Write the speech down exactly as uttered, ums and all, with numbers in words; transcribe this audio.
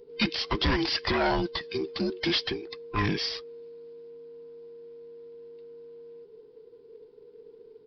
It's a dense cloud in the distant east.